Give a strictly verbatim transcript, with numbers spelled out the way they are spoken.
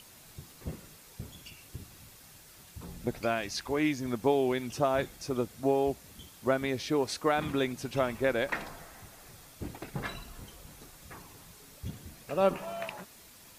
Look at that, he's squeezing the ball in tight to the wall. Remy Ashour scrambling to try and get it. Hello.